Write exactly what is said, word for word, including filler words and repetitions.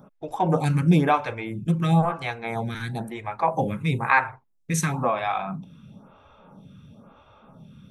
cũng không được ăn bánh mì đâu, tại vì lúc đó nhà nghèo mà làm gì mà có ổ bánh mì mà ăn. Cái xong rồi ờ,